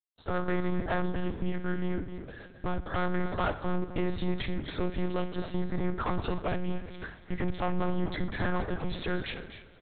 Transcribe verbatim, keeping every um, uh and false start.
Start rating and leave me a review. My primary platform is YouTube, so if you'd like to see video content by me, you can find my YouTube channel if you search